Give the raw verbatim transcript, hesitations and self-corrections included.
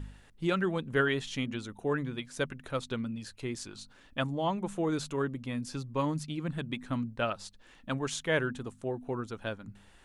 He underwent various changes according to the accepted custom in these cases, and long before this story begins, his bones even had become dust and were scattered to the four quarters of heaven.